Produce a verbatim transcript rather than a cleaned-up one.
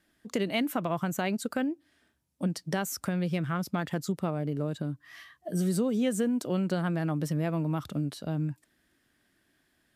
den Endverbrauchern zeigen zu können. Und das können wir hier im Harmsmarkt halt super, weil die Leute sowieso hier sind und dann haben wir noch ein bisschen Werbung gemacht und ähm,